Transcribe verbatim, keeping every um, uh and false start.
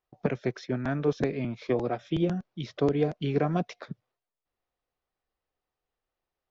perfeccionándose en geografía, historia y gramática.